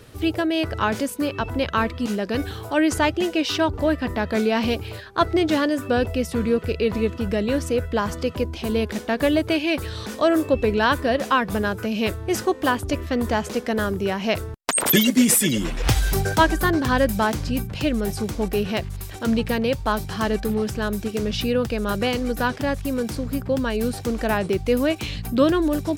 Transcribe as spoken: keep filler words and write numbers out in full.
Africa में एक artist ने अपने आर्ट की लगन और रिसाइकलिंग के शौक को इकट्ठा कर लिया है। अपने जोहानिसबर्ग के स्टूडियो के इर्द गिर्द की गलियों से प्लास्टिक के थैले इकट्ठा कर लेते हैं और उनको पिघलाकर आर्ट बनाते हैं। इसको प्लास्टिक फैंटास्टिक का नाम दिया है। बीबीसी पाकिस्तान भारत बातचीत फिर मनसूख हो गई है। अमेरिका ने पाक भारत उमूर सलामती के मशीरों के माबैन मुज़ाकरात की मनसूखी को मायूस कुन करार देते हुए दोनों मुल्कों